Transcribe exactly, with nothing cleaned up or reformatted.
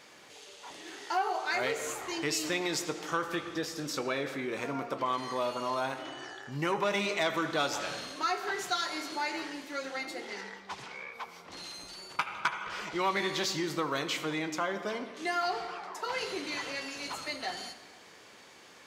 Oh, I right? was thinking... His thing is the perfect distance away for you to hit him with the bomb glove and all that. Nobody ever does that. My first thought is, why didn't you throw the wrench at him? You want me to just use the wrench for the entire thing? No, Tony can do it. I mean, it's been done.